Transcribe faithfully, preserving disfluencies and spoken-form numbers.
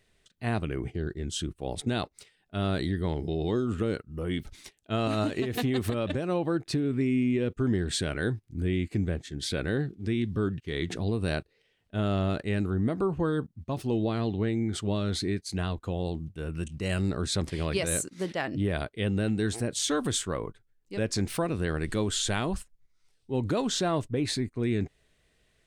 Avenue here in Sioux Falls. Now, uh, you're going, well, where's that, Dave? Uh, if you've uh, been over to the uh, Premier Center, the Convention Center, the Birdcage, all of that, uh, and remember where Buffalo Wild Wings was? It's now called uh, the Den or something like yes, that. Yes, the Den. Yeah, and then there's that service road yep. that's in front of there, and it goes south. Well, go south basically and